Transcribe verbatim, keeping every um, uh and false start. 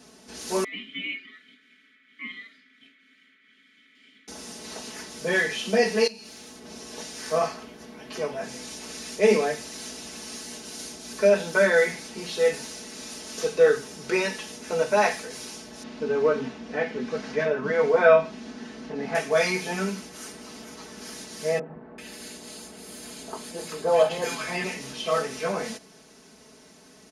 Barry Smedley. Oh, I killed that name. Anyway, Cousin Barry, he said that they're bent from the factory. So they wasn't actually put together real well. And they had waves in them. And just to go ahead and paint it and start enjoying it.